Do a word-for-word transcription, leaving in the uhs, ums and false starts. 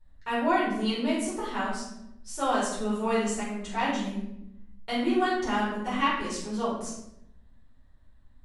I warned the inmates of the house so as to avoid the second tragedy, and we went out with the happiest results.